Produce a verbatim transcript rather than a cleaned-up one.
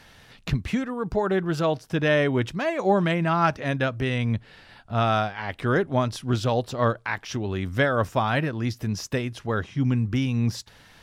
computer-reported results today, which may or may not end up being uh, accurate once results are actually verified, at least in states where human beings